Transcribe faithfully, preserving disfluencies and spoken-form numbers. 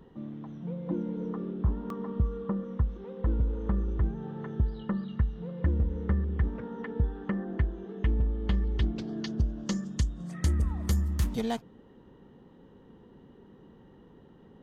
You like